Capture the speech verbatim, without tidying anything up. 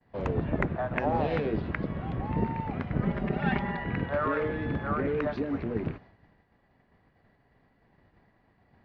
And hold. Very, very, very gently.